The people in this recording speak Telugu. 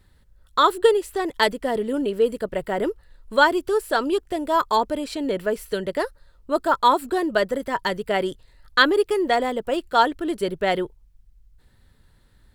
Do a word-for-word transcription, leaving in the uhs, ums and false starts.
ఆఫ్ఘనిస్తాన్ అధికారుల నివేదిక ప్రకారం, వారితో సంయుక్తంగా ఆపరేషన్ నిర్వహిస్తుండగా ఒక ఆఫ్ఘన్ భద్రతా అధికారి అమెరికన్ దళాలపై కాల్పులు జరిపారు.